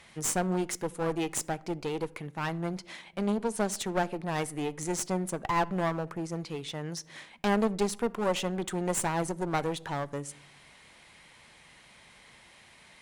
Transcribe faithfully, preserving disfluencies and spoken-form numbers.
some weeks before the expected date of confinement enables us to recognize the existence of abnormal presentations and of disproportion between the size of the mother's pelvis